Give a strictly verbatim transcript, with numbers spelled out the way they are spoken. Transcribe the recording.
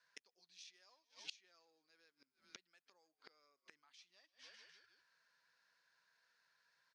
Je to odišiel, išiel, neviem, päť metrov k tej mašine.